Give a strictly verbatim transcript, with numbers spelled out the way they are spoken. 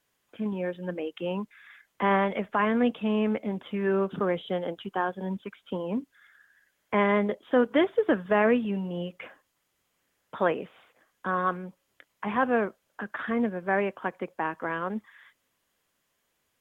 ten years in the making. And it finally came into fruition in two thousand sixteen. And so this is a very unique place. Um, I have a, a kind of a very eclectic background.